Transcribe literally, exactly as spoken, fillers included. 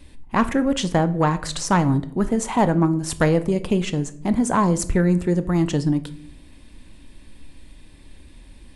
after which Zeb waxed silent, with his head among the spray of the acacias and his eyes peering through the branches in a